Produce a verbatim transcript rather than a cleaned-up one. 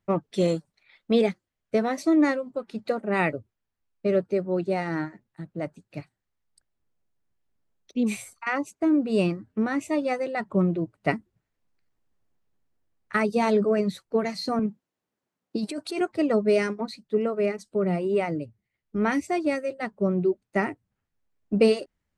Ok, mira, te va a sonar un poquito raro, pero te voy a, a platicar. Dime. Quizás también, más allá de la conducta, hay algo en su corazón. Y yo quiero que lo veamos y tú lo veas por ahí, Ale. Más allá de la conducta, ve